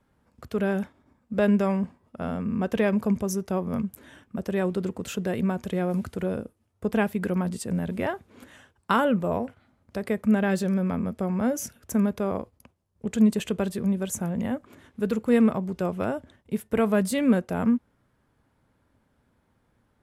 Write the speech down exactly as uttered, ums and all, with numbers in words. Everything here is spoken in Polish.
które będą materiałem kompozytowym, materiału do druku trzy D i materiałem, który potrafi gromadzić energię, albo, tak jak na razie my mamy pomysł, chcemy to uczynić jeszcze bardziej uniwersalnie, wydrukujemy obudowę i wprowadzimy tam